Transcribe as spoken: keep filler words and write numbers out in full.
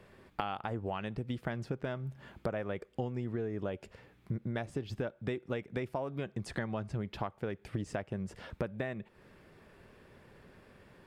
uh, I wanted to be friends with them, but I like only really like messaged the they like they followed me on Instagram once and we talked for like three seconds, but then